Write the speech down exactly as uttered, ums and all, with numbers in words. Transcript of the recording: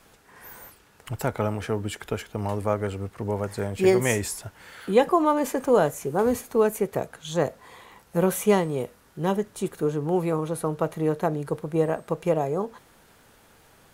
No tak, ale musiał być ktoś, kto ma odwagę, żeby próbować zająć Więc jego miejsce. Jaką mamy sytuację? Mamy sytuację tak, że Rosjanie, nawet ci, którzy mówią, że są patriotami i go pobiera, popierają,